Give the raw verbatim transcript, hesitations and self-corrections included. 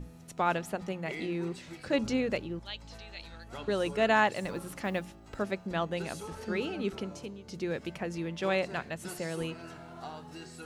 spot of something that you could do, that you liked to do, that you were really good at, and it was this kind of perfect melding of the three, and you've continued to do it because you enjoy it, not necessarily